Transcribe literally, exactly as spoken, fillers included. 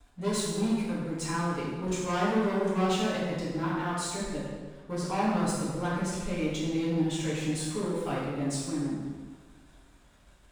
This week of brutality, which rivaled old Russia if it did not outstrip it, was almost the blackest page in the administration's cruel fight against women.